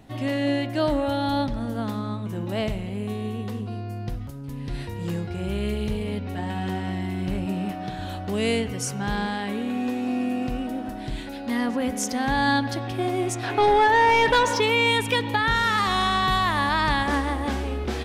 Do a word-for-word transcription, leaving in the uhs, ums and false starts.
could go wrong along the way. You'll get by with a smile. Now it's time to kiss away those tears goodbye.